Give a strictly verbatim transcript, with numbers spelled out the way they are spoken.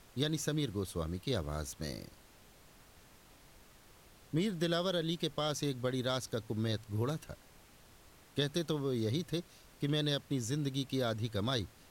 یعنی سمیر گوسوامی کی آواز میں۔ میر دلاور علی کے پاس ایک بڑی راس کا کمیت گھوڑا تھا۔ کہتے تو وہ یہی تھے کہ میں نے اپنی زندگی کی آدھی کمائی